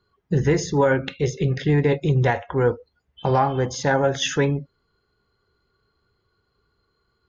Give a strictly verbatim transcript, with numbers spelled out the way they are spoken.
This work is included in that group, along with several string